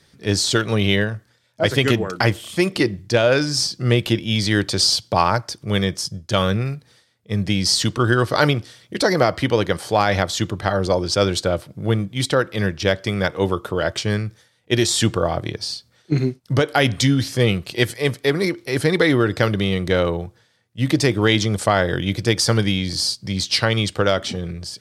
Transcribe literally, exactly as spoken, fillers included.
is certainly here. That's I think a good it, word. I think it does make it easier to spot when it's done in these superhero. I mean, you're talking about people that can fly, have superpowers, all this other stuff. When you start interjecting that overcorrection, it is super obvious. Mm-hmm. But I do think if if if, any, if anybody were to come to me and go, you could take Raging Fire, you could take some of these these Chinese productions